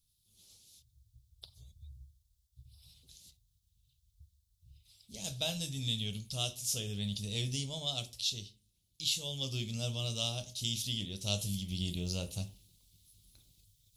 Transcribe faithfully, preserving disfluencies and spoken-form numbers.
Ya ben de dinleniyorum. Tatil sayılır benimki de. Evdeyim ama artık şey. İş olmadığı günler bana daha keyifli geliyor. Tatil gibi geliyor zaten.